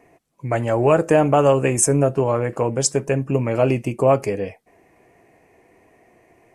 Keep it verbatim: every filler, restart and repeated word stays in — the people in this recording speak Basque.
Baina uhartean badaude izendatu gabeko beste tenplu megalitikoak ere.